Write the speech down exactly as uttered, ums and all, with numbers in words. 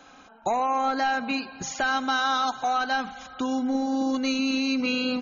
قال بئس ما خلفتموني من